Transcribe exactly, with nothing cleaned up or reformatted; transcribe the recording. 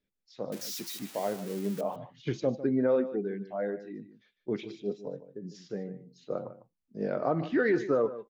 so like sixty-five million dollars or something, you know, like for their entire team, which is just like insane. So yeah, I'm curious though.